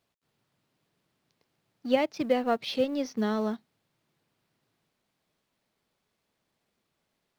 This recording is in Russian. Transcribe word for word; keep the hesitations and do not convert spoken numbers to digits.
Я тебя вообще не знала.